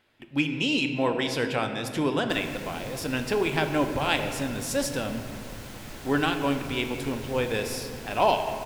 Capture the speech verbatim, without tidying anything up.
We need more research on this to eliminate the bias, and until we have no bias in the system, we're not going to be able to employ this at all.